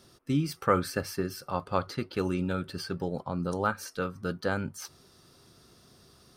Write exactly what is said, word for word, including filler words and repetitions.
These processes are particularly noticeable on the last of the dance.